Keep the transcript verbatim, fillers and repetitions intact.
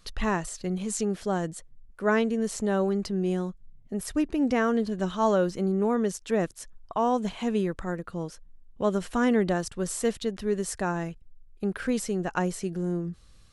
swept past in hissing floods, grinding the snow into meal, and sweeping down into the hollows in enormous drifts all the heavier particles, while the finer dust was sifted through the sky, increasing the icy gloom.